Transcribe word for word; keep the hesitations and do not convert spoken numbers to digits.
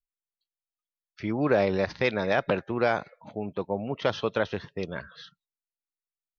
Figura en la escena de apertura junto con muchas otras escenas.